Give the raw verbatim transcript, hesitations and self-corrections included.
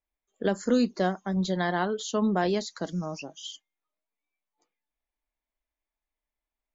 La fruita, en general, són baies carnoses.